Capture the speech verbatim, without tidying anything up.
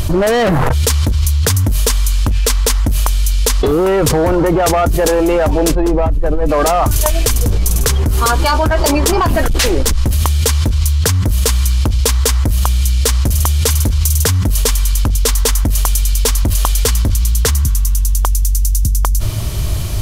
ये फोन पे क्या बात कर रहे, अब उनसे भी बात कर रहे थोड़ा। हाँ क्या बोल रहे, तमीज नहीं बात करती है।